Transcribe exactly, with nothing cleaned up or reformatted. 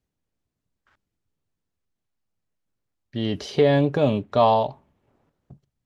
比天更高。